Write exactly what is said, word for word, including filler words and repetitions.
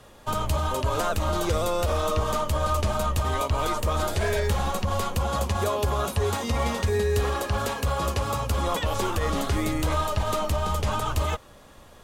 Comment la vie, et comment il se passe, y'a en sécurité, y'a en soleil.